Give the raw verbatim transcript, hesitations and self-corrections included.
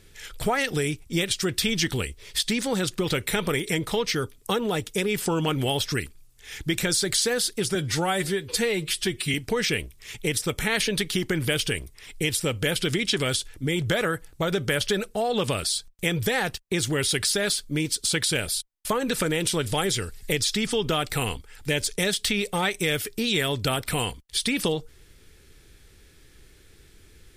Quietly, yet strategically, Stifel has built a company and culture unlike any firm on Wall Street. Because success is the drive it takes to keep pushing. It's the passion to keep investing. It's the best of each of us made better by the best in all of us. And that is where success meets success. Find a financial advisor at Stifel dot com. That's S T I F E L dot com. Stifel.